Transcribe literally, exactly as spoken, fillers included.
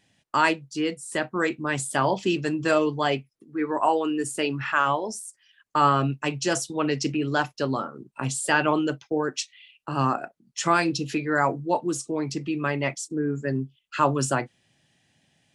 I did separate myself, even though like we were all in the same house. Um, I just wanted to be left alone. I sat on the porch, uh, trying to figure out what was going to be my next move and how was I